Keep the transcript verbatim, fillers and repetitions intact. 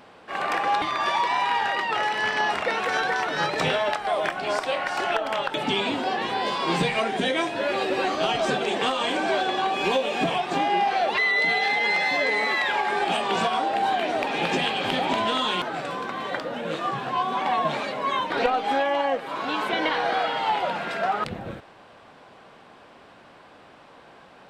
fifteen. Jose Ortega. nine seventy-nine. Roland Pat two. And Lazar. The ten of fifty-nine. Johnson! You send up.